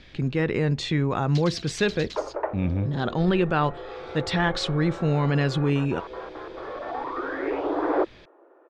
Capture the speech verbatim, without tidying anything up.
can get into uh, more specifics, mm-hmm. not only about the tax reform, and as we